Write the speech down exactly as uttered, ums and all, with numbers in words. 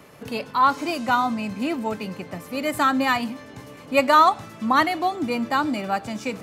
के आखिरी गांव में भी वोटिंग की तस्वीरें सामने आई हैं। यह गांव मानेबोंग देंताम निर्वाचन क्षेत्र